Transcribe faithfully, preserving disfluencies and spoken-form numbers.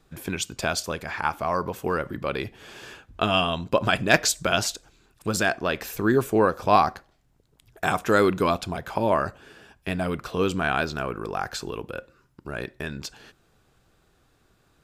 finished the test like a half hour before everybody. Um, but my next best was at like three or four o'clock after I would go out to my car and I would close my eyes and I would relax a little bit. Right. And